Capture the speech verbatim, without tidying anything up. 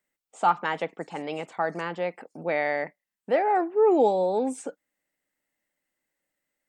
soft magic pretending it's hard magic, where there are rules,